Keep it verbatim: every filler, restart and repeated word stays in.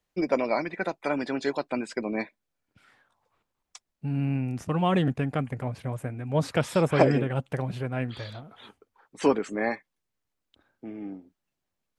んでたのがアメリカだったらめちゃめちゃ良かったんですけどね。うーん、それもある意味転換点かもしれませんね。もしかしたらそういう意味ではい。があったかもしれないみたいな。そうですね。うん。